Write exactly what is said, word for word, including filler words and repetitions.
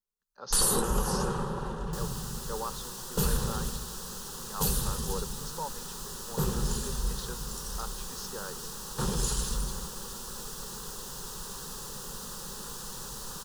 Assim, é o, é o assunto que vai estar em alta agora, principalmente por conta das inteligências artificiais.